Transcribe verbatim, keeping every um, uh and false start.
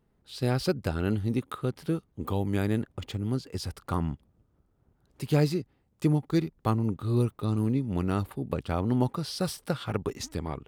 سیاست دانن ہٕنٛد خٲطرٕ گوٚو میانین أچھن منز عزت کم تکیاز تمو کٔرۍ پنن غیر قانونی منافہٕ بچاونہٕ مۄکھٕ سستہٕ حربہٕ استعمال۔